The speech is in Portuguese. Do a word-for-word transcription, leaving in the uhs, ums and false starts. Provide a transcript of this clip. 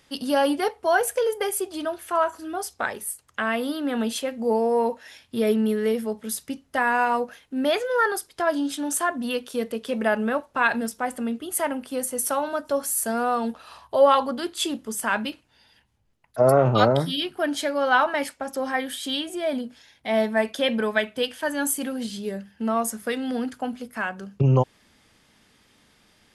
E, e aí depois que eles decidiram falar com os meus pais. Aí minha mãe chegou e aí me levou pro hospital. Mesmo lá no hospital a gente não sabia que ia ter quebrado meu pai. Meus pais também pensaram que ia ser só uma torção ou algo do tipo, sabe? Só Aham. que quando chegou lá, o médico passou o raio-x e ele é, vai quebrou, vai ter que fazer uma cirurgia. Nossa, foi muito complicado.